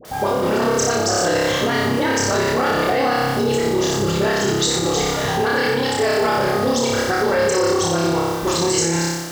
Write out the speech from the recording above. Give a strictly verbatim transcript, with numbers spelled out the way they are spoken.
Могу рассказать, надо меняться, говорит, аккуратно, горела, и несколько художник, художник, брать, художник. Надо менять, аккуратно, художник, который делает художник, может, музей заменять.